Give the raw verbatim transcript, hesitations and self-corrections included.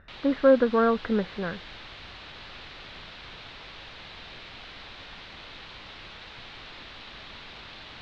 These were the royal commissioners.